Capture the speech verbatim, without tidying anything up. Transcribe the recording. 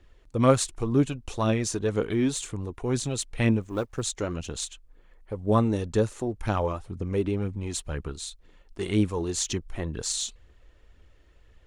The most polluted plays that ever oozed from the poisonous pen of leprous dramatists have won their deathful power through the medium of newspapers. The evil is stupendous.